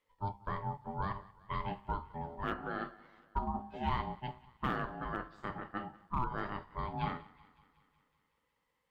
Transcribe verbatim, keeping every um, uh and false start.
Kemudian